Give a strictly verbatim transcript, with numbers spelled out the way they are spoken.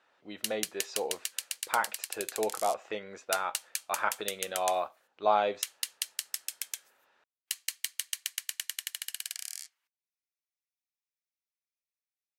We've made this sort of pact to talk about things that are happening in our lives.